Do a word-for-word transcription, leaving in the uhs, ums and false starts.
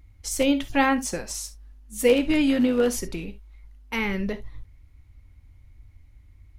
Saint Francis Xavier University, and